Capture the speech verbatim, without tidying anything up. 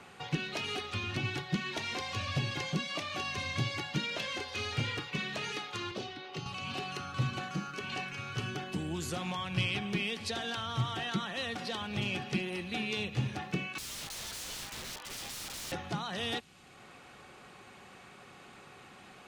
तू जमाने में चला आया है जाने के लिए है